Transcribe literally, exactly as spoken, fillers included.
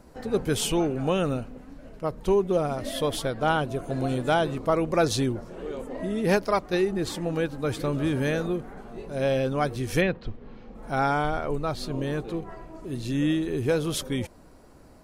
Toda pessoa humana, para toda a sociedade, a comunidade, para o Brasil. E retratei nesse momento que nós estamos vivendo, é, no advento, a, o nascimento de Jesus Cristo.